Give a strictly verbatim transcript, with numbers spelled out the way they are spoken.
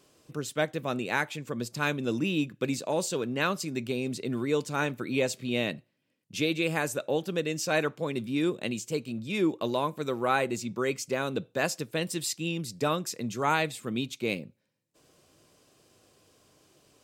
perspective on the action from his time in the league, but he's also announcing the games in real time for E S P N. J J has the ultimate insider point of view, and he's taking you along for the ride as he breaks down the best defensive schemes, dunks, and drives from each game.